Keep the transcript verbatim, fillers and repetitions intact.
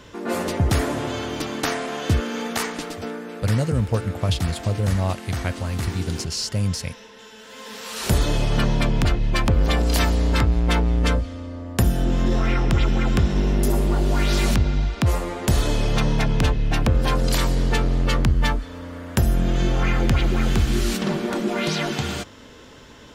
But another important question is whether or not a pipeline could even sustain Saint